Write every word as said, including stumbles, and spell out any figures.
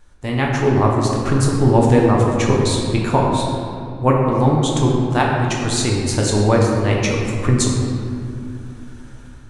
Their natural love is the principle of their love of choice, because what belongs to that which precedes has always the nature of principle.